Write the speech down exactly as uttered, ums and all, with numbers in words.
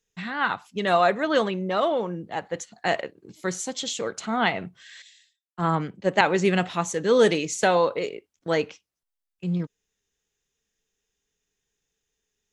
half, you know, I'd really only known at the t- uh, for such a short time um, that that was even a possibility. So it, like in your